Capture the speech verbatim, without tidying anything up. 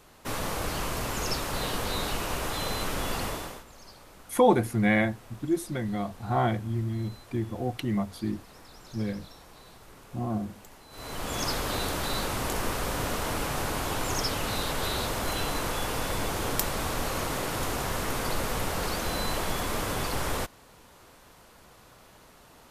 そうですね。ブリスベンが、はい、有名っていうか大きい街で、はい。